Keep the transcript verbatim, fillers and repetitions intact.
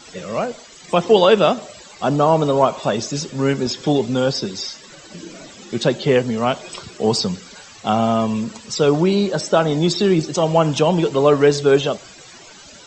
Yeah, all right? If I fall over, I know I'm in the right place. This room is full of nurses who take care of me, right? Awesome. Um, so we are starting a new series. It's on First John. We've got the low-res version up